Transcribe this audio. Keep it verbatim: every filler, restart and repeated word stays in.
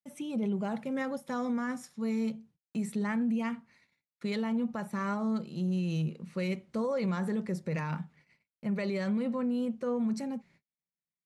decir, el lugar que me ha gustado más fue Islandia. Fui el año pasado y fue todo y más de lo que esperaba. En realidad muy bonito, mucha naturaleza